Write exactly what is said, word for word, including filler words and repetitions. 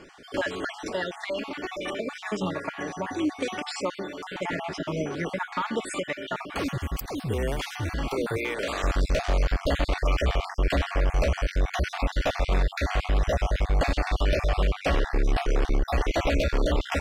But they'll say, here's one of the fires, why do you think you're so bad at telling you're in a Honda Civic, John? Yeah, yeah, yeah.